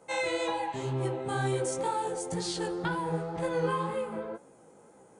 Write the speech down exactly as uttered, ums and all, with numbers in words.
You're buying stars to shut out the light.